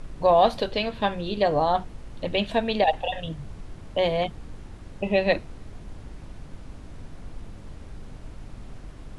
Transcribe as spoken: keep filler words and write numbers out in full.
Gosto, eu tenho família lá. É bem familiar pra mim. É.